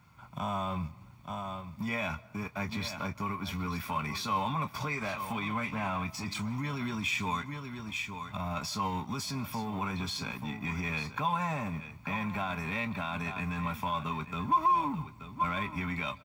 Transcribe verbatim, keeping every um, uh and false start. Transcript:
Um, um, yeah, I just, yeah, I thought it was really funny. So I'm gonna play that for you right now. It's, it's really, really short. Really, really short. Uh, so listen for what I just said. You, you hear, go in, and got it, and got it, and then my father with the woohoo. All right, here we go.